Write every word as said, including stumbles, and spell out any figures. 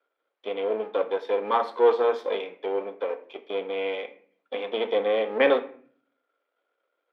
tiene voluntad de hacer más cosas, hay gente voluntad que tiene, hay gente que tiene menos